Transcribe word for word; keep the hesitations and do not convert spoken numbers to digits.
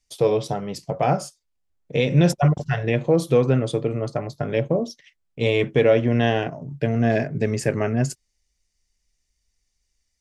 todos a mis papás. Eh, no estamos tan lejos, dos de nosotros no estamos tan lejos, eh, pero hay una, de una de mis hermanas